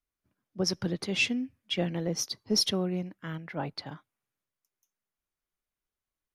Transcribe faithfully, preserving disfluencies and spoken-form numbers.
was a politician, journalist, historian and writer.